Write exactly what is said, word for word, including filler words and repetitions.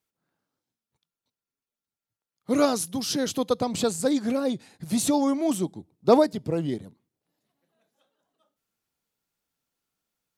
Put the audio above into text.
Раз в душе что-то там сейчас заиграй, веселую музыку. Давайте проверим.